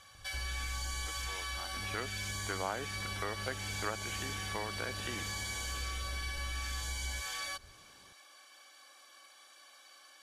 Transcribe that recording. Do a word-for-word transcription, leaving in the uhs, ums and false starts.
The board managers devise the perfect strategy for their team.